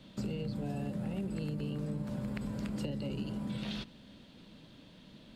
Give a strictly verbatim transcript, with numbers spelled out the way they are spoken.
This is what I'm eating today.